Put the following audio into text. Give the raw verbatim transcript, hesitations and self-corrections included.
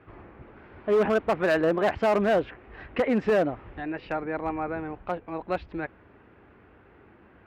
اي واحد يطفل عليه ما غيحترمهاش كانسانه. يعني الشهر ديال رمضان ما نقدرش تماك